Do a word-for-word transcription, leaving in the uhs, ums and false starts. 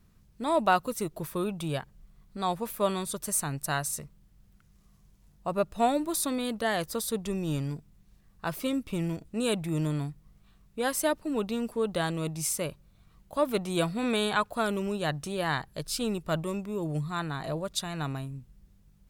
na ɔbaako te koforidua na ɔfoforo no nso te santaase. Ɔpɛpɔn bosome da a ɛtɔ so dumienu, afe mpenu ne aduonu no, wiase apɔmuden da no adi sɛ COVID yɛ home akɔa no mu yade a ɛkyi nipadɔm bi wɔ Wuhan a ɛwɔ China man mu.